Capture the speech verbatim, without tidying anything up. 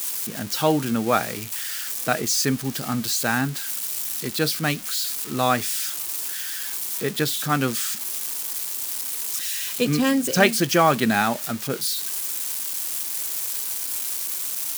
and told in a way that is simple to understand. It just makes life, it just kind of it turns m- takes in- the jargon out and puts